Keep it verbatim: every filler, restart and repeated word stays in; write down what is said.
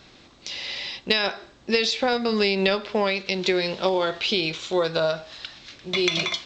Now, there's probably no point in doing O R P for the, the